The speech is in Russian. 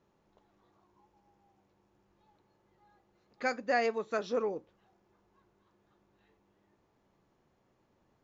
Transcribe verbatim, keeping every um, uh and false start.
Когда его сожрут.